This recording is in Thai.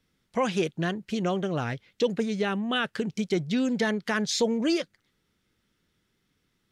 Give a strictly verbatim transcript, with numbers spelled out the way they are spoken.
เพราะเหตุนั้นพี่น้องทั้งหลายจงพยายามมากขึ้นที่จะยืนยันการทรงเรียก